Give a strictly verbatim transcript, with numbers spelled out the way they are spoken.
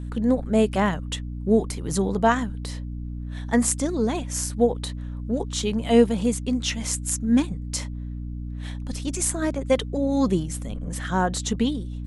could not make out what it was all about, and still less what watching over his interests meant. But he decided that all these things had to be,